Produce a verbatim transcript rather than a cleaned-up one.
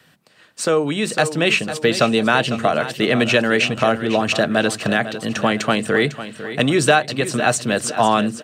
So we use so estimations we use based on the Imagine product, the image generation product we launched at Metis Connect in twenty twenty-three, and use that to get some estimates on